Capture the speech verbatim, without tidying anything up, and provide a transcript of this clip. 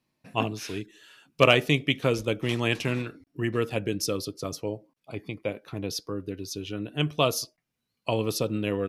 honestly. But I think because the Green Lantern Rebirth had been so successful, I think that kind of spurred their decision. And plus, all of a sudden, there were